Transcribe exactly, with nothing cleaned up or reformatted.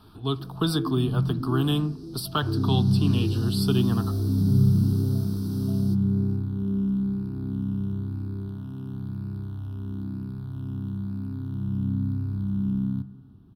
looked quizzically at the grinning, bespectacled teenager sitting in a car.